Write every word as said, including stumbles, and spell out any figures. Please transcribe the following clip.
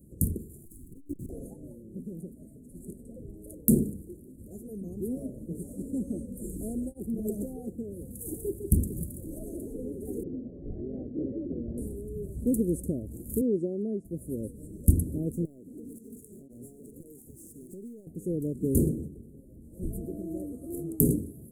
That's my mom. Oh no, my God. Look at this car. It was all nice before. Now it's not. What do you have to say about this?